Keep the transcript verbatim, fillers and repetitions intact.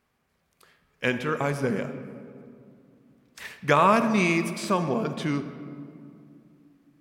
Enter Isaiah. God needs someone to